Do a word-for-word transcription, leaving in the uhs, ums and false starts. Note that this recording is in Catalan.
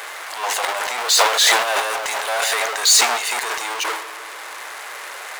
L'alternativa seleccionada tindrà efectes significatius